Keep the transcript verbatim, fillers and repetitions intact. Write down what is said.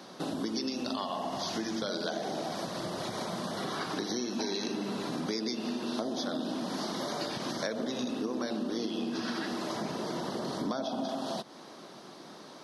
beginning of spiritual life. This is the Vedic function. Every human being must